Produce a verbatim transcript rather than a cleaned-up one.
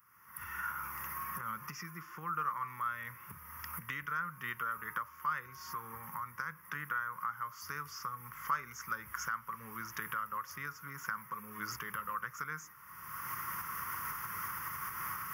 Uh, this is the folder on my D drive, D drive data files. So on that D drive I have saved some files like sample movies data.csv, sample movies data.xls.